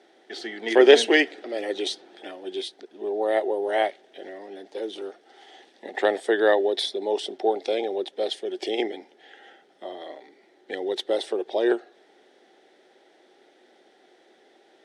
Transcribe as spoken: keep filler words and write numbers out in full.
So you need for this win. week. I mean, I just you know we just we're at where we're at. You know, and those are you know, trying to figure out what's the most important thing and what's best for the team, and um, you know what's best for the player.